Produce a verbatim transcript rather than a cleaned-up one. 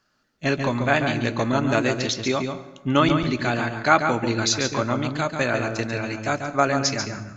El Conveni de Comanda de Gestió no implicarà cap obligació econòmica per a la Generalitat Valenciana.